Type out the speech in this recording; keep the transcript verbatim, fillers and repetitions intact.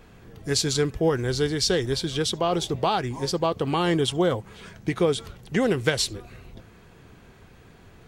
This is important. As they say, this is just about it's the body. It's about the mind as well, because you're an investment.